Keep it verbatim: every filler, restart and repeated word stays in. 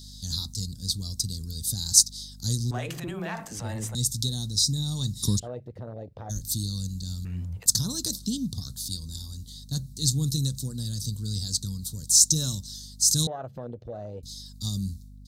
and hopped in as well today really fast. I like the new map design. It's nice to get out of the snow, and of course, I like the kind of like pirate feel, and um, it's kind of like a theme park feel now, and that is one thing that Fortnite I think really has going for it. Still, still a lot of fun to play. Um,